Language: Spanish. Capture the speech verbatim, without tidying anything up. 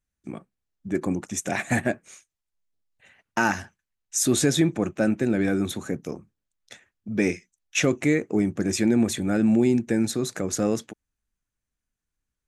No, de conductista. A. Suceso importante en la vida de un sujeto. B. Choque o impresión emocional muy intensos causados por